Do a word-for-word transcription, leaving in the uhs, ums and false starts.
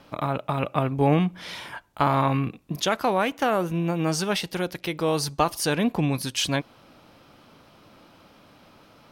al, al, album. Um, Jacka White'a na, nazywa się trochę takiego zbawcę rynku muzycznego.